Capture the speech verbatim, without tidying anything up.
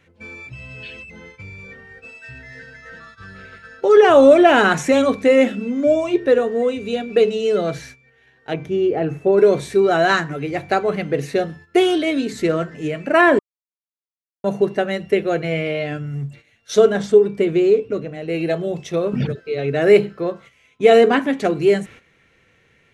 Hola, hola, sean ustedes muy, pero muy bienvenidos aquí al Foro Ciudadano, que ya estamos en versión televisión y en radio. Estamos justamente con eh, Zona Sur T V, lo que me alegra mucho, lo que agradezco, y además nuestra audiencia